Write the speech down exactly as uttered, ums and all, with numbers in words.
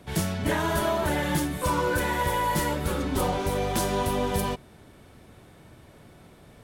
now and forevermore.